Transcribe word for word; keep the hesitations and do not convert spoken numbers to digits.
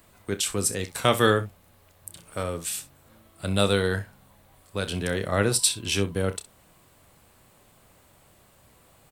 which was a cover of another legendary artist, Gilberto